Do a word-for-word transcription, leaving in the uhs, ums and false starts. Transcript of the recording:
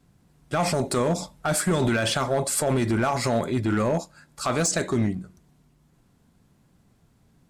L'Argentor, affluent de la Charente formé de l'Argent et de l'Or, traverse la commune.